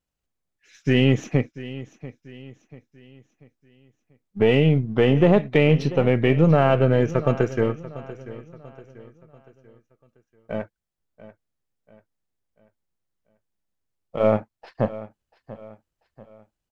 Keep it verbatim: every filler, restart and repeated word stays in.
Sim, sim, sim, sim, sim, sim, sim, sim, sim, sim. Bem, bem de Bem, bem repente de também, bem do repente também, nada, né? bem Isso do nada, né? aconteceu. Isso aconteceu, isso aconteceu, isso aconteceu, isso aconteceu. É, é, é, é, é, é, é, é, é.